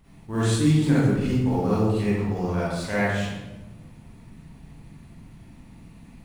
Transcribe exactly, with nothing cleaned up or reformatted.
We're speaking of the people ill capable of abstraction.